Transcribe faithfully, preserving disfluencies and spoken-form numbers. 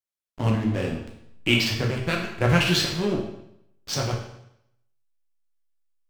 en lui-même. Et c'est un véritable lavage de cerveau. Ça va